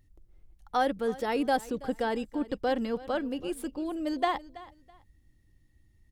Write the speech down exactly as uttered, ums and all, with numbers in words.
Herbal चाही दा सुखकारी घुट्ट भरने उप्पर मिगी सकून मिलदा ऐ।